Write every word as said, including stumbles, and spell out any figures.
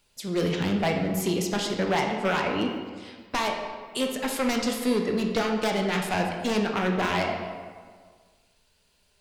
It's really high in vitamin C, especially the red variety. But it's a fermented food that we don't get enough of in our diet.